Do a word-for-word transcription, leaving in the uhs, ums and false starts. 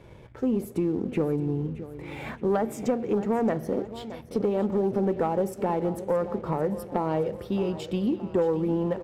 Please do join me. Let's jump into our message. Today I'm pulling from the Goddess Guidance Oracle cards by P H D Doreen